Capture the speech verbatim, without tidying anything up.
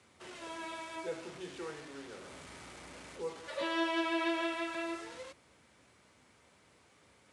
Я тут ничего не поменял. Вот.